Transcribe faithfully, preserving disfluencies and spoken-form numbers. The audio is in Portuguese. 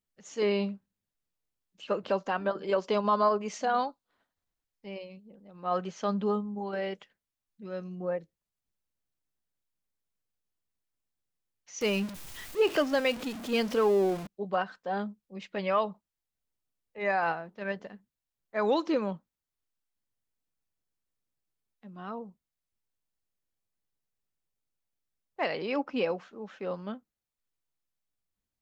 Sim, que ele, que ele, tá, mal- ele tem uma maldição. Sim, ele é uma maldição do amor. Do amor. Sim. E aquele também que, que entra o, o Bartan, o espanhol. Yeah, também tá. É o último? É mau? Espera aí, o que é o, o filme?